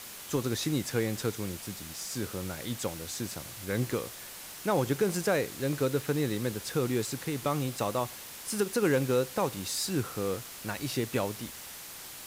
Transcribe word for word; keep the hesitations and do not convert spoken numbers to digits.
做这个心理测验，测出你自己适合哪一种的市场人格。那我觉得更是在人格的分裂里面的策略，是可以帮你找到这个这个人格到底适合哪一些标的。